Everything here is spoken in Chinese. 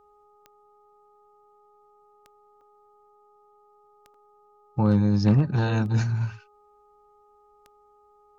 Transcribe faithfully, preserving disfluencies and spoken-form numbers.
我人呃